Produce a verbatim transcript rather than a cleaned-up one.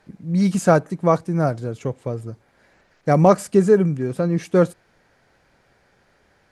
Bir iki saatlik vaktini harcar çok fazla. Ya max gezerim diyorsan üç dört